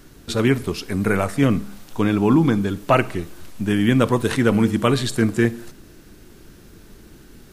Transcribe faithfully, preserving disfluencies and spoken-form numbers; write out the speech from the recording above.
abiertos en relación con el volumen del parque de vivienda protegida municipal existente